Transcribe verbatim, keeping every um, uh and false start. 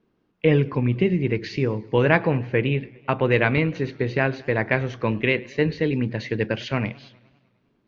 El Comitè de Direcció podrà conferir apoderaments especials per a casos concrets sense limitació de persones.